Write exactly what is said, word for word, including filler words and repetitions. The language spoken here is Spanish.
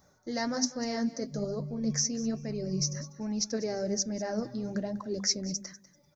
Lamas fue ante todo un eximio periodista, un historiador esmerado y un gran coleccionista.